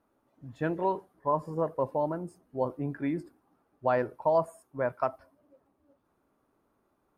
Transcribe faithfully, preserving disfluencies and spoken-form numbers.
General processor performance was increased while costs were cut.